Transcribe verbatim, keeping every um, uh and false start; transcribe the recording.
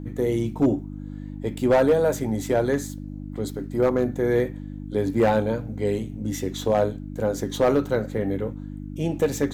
T I Q. Equivale a las iniciales respectivamente de lesbiana, gay, bisexual, transexual o transgénero, intersexual.